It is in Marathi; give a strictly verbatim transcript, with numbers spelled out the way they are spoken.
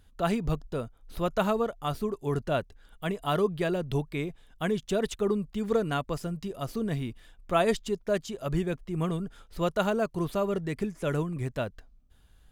काही भक्त स्वतःवर आसूड ओढतात आणि आरोग्याला धोके आणि चर्चकडून तीव्र नापसंती असूनही प्रायश्चित्ताची अभिव्यक्ती म्हणून स्वतःला क्रूसावर देखील चढवून घेतात.